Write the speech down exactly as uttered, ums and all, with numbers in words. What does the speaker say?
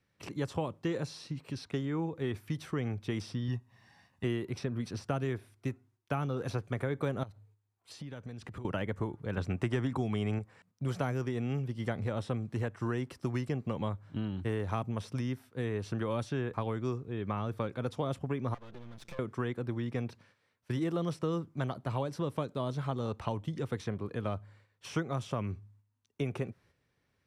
Jeg tror, det at skrive uh, featuring Jay-Z, uh, eksempelvis, altså der er det, det, der er noget, altså man kan jo ikke gå ind og sige, der er et menneske på, der ikke er på, eller sådan, det giver vildt god mening. Nu snakkede vi inden, vi gik i gang her, også om det her Drake The Weeknd-nummer, mm. uh, Heart on My Sleeve, uh, som jo også har rykket uh, meget i folk, og der tror jeg også, problemet har været det, at man skrev Drake og The Weeknd, fordi et eller andet sted, man, der har jo altid været folk, der også har lavet parodier, for eksempel, eller synger som en kendt